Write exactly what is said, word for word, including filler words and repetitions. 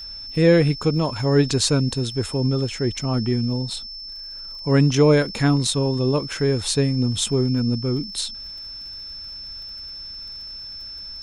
Here he could not hurry dissenters before military tribunals, or enjoy at council the luxury of seeing them swoon in the boots.